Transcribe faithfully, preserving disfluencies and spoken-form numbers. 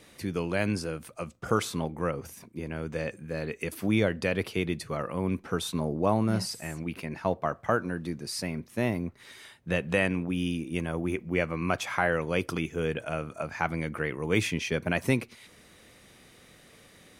through the lens of of personal growth. You know, that that if we are dedicated to our own personal wellness, yes, and we can help our partner do the same thing, that then we, you know, we we have a much higher likelihood of of having a great relationship. And I think